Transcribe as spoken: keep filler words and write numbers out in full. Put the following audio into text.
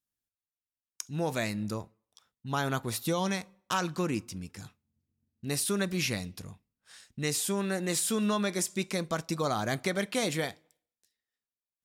muovendo, ma è una questione algoritmica. Nessun epicentro, nessun, nessun nome che spicca in particolare, anche perché, cioè,